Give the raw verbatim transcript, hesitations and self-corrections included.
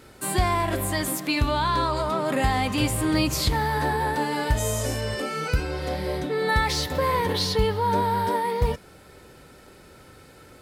Серце співало радісний час, наш перший вальс.